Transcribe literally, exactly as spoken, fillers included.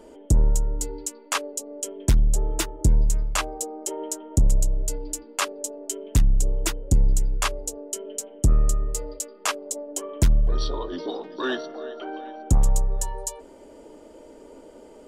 So he going crazy.